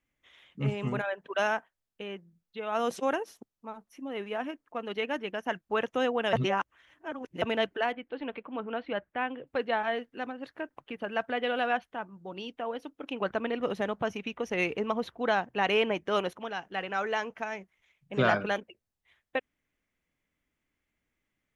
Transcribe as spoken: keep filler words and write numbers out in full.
En Ujú. Buenaventura eh, lleva dos horas máximo de viaje. Cuando llegas, llegas al puerto de Buenaventura. Claro, también hay playa y todo, sino que como es una ciudad tan, pues ya es la más cerca, quizás la playa no la veas tan bonita o eso, porque igual también el Océano Pacífico se ve, es más oscura, la arena y todo, no es como la, la arena blanca en, en el Claro. Atlántico.